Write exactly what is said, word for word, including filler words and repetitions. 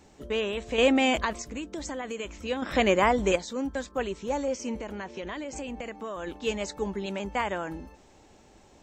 P F M, adscritos a la Dirección General de Asuntos Policiales Internacionales e Interpol, quienes cumplimentaron